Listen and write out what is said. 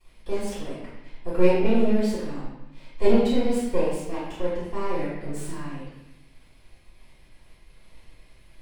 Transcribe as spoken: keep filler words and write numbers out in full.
guest leg a great many years ago. Then he turned his face back toward the fire and sighed.